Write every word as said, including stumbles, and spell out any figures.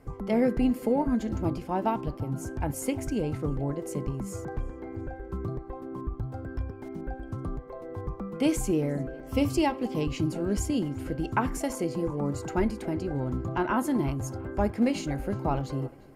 There have been four hundred twenty-five applicants and sixty-eight rewarded cities. This year, fifty applications were received for the Access City Awards twenty twenty-one, and as announced by Commissioner for Equality,